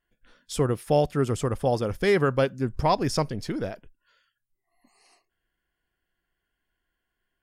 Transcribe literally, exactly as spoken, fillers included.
sort of falters or sort of falls out of favor, but there's probably something to that.